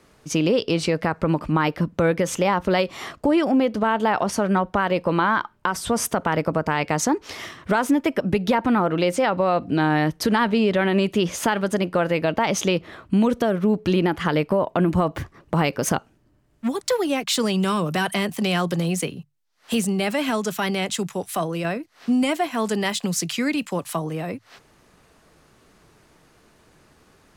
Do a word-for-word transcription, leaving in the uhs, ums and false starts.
ले एजियोका प्रमुख माइक बर्गसले आफूलाई कोही उम्मेदवारलाई असर नपारेकोमा आश्वस्त पारेको बताएका छन्। राजनीतिक विज्ञापनहरूले चाहिँ अब चुनावी रणनीति सार्वजनिक गर्दै गर्दा यसले मूर्त रूप लिन थालेको अनुभव भएको छ। What do we actually know about Anthony Albanese? He's never held a financial portfolio, never held a national security portfolio.